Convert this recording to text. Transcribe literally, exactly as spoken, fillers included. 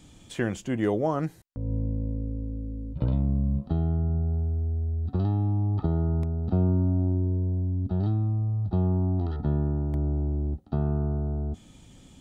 It's here in Studio One.